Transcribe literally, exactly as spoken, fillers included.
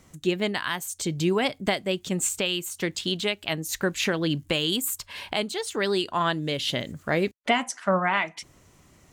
given us to do it, that they can stay strategic and scripturally based and just really on mission, right? That's correct.